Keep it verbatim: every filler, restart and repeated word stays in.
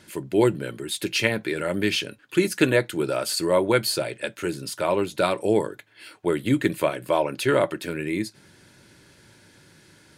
for board members to champion our mission. Please connect with us through our website at prison scholars dot org, where you can find volunteer opportunities,